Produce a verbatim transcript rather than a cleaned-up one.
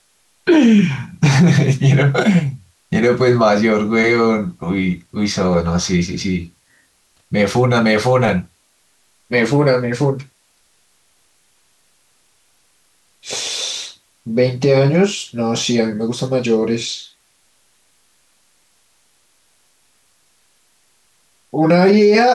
Quiero, quiero pues mayor, weón. Uy, uy, so, no, sí, sí, sí. Me funan, me funan. Me funan, me funan. Veinte años, no, sí, a mí me gustan mayores. Una vieja